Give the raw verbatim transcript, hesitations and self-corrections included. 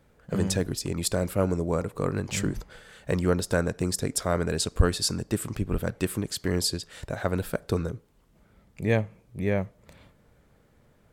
of mm. integrity, and you stand firm on the word of God and in mm. truth, and you understand that things take time and that it's a process, and that different people have had different experiences that have an effect on them. Yeah, yeah.